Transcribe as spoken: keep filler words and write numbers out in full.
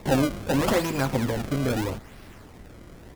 ผมผมไม่ใช่ลิฟต์นะผมเดินขึ้นเดินลง